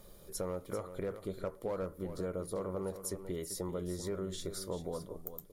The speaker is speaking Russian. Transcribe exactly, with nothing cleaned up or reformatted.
на трех крепких опорах в виде разорванных цепей, символизирующих свободу.